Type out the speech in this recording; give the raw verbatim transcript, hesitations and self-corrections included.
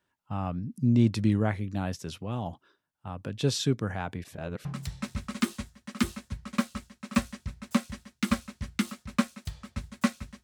um, need to be recognized as well. Uh, but just super happy for